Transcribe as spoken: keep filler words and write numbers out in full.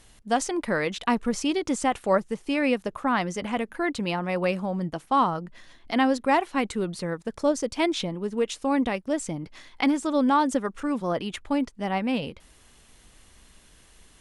Thus encouraged, I proceeded to set forth the theory of the crime as it had occurred to me on my way home in the fog, and I was gratified to observe the close attention with which Thorndyke listened, and his little nods of approval at each point that I made.